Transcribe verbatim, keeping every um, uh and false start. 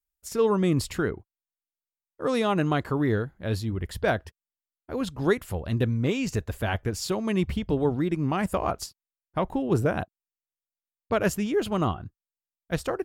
still remains true. Early on in my career, as you would expect, I was grateful and amazed at the fact that so many people were reading my thoughts. How cool was that? But as the years went on, I started